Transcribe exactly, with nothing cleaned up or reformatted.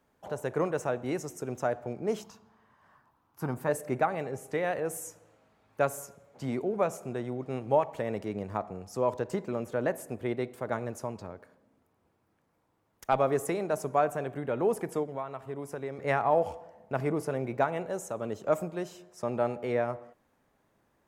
dass der Grund, weshalb Jesus zu dem Zeitpunkt nicht zu dem Fest gegangen ist, der ist, dass die Obersten der Juden Mordpläne gegen ihn hatten. So auch der Titel unserer letzten Predigt vergangenen Sonntag. Aber wir sehen, dass sobald seine Brüder losgezogen waren nach Jerusalem, er auch nach Jerusalem gegangen ist, aber nicht öffentlich, sondern er